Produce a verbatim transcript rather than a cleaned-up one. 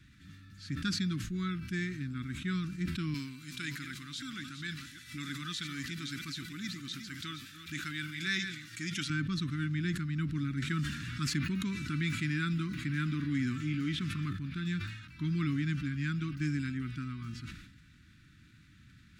se está haciendo fuerte en la región. Esto, esto hay que reconocerlo y también lo reconocen los distintos espacios políticos, el sector de Javier Milei, que dicho sea de paso, Javier Milei caminó por la región hace poco también generando, generando ruido y lo hizo en forma espontánea como lo vienen planeando desde La Libertad Avanza.